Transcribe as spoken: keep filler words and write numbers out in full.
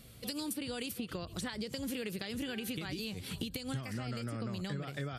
Yo tengo un frigorífico, o sea, yo tengo un frigorífico, hay un frigorífico allí y tengo una no, caja no, no, de leche no, con no. mi nombre. Eva, Eva,